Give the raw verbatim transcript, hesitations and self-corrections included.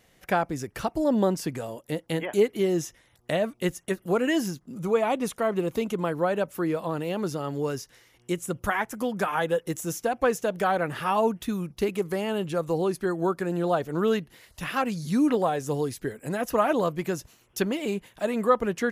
Copies a couple of months ago, and, and yeah. it is it's it, what it is is the way I described it. I think in my write up for you on Amazon was it's the practical guide. It's the step by step guide on how to take advantage of the Holy Spirit working in your life, and really to how to utilize the Holy Spirit. And that's what I love, because to me, I didn't grow up in a church